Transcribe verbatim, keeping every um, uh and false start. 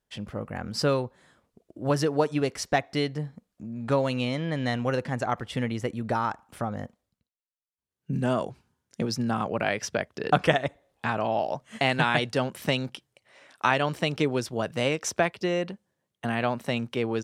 program. So was it what you expected going in? And then what are the kinds of opportunities that you got from it? No, it was not what I expected. Okay. At all. And I don't think, I don't think it was what they expected. And I don't think it was